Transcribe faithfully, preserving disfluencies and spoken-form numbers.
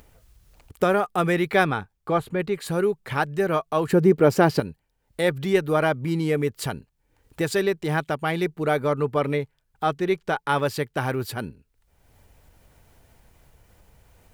तर अमेरिकामा कस्मेटिक्सहरू खाद्य र औषधि प्रशासन, एफडिएद्वारा विनियमित छन्, त्यसैले त्यहाँ तपाईँले पुरा गर्नुपर्ने अतिरिक्त आवश्यकताहरू छन्।